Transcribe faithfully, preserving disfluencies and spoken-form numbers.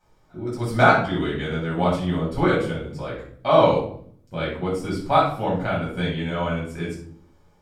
what's, what's Matt doing? And then they're watching you on Twitch, and it's like, oh, like, what's this platform kind of thing, you know? And it's, it's